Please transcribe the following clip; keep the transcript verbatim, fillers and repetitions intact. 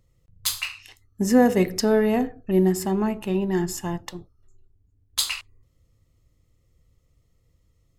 Ziwa Victoria lina samaki aina ya sato.